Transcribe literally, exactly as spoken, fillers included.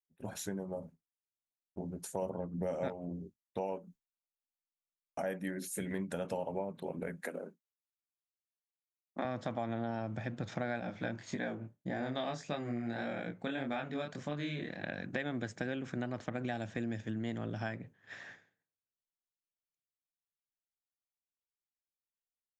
تروح سينما ونتفرج بقى لا، وتقعد عادي فيلمين تلاتة ورا بعض ولا ايه الكلام؟ اه طبعا انا بحب اتفرج على افلام كتير قوي. يعني انا اصلا آه، كل ما يبقى عندي وقت فاضي آه، دايما بستغله في ان انا اتفرج لي على فيلم فيلمين ولا حاجه.